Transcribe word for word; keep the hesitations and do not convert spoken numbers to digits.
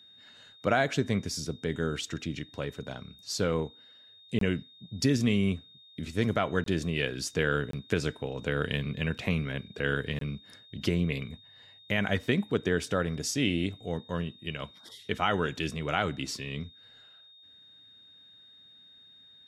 But I actually think this is a bigger strategic play for them. So, you know, Disney, if you think about where Disney is, they're in physical, they're in entertainment, they're in gaming. And I think what they're starting to see, or, or you know, if I were at Disney, what I would be seeing